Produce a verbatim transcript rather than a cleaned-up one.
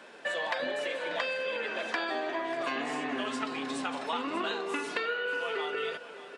So I would say if you want to get that kind of notice how we just have a lot less.